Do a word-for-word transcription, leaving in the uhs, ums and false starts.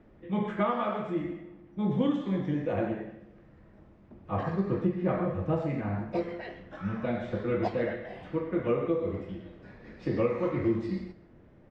ମୁଁ କ୍ଷମା ମାଗୁଛି ମୁଁ ଭୁଲ ଶୁଣିଥିଲି ତାହେଲେ ଆପଣଙ୍କ ପ୍ରତିକ୍ରିୟା ଆପଣ ହତାଶ ହେଇନାହାନ୍ତି ମୁଁ ତାଙ୍କ ସେତେବେଳେ ଗୋଟାଏ ଛୋଟ ଗଳ୍ପ କହିଥିଲି ସେ ଗଳ୍ପଟି ହେଉଛି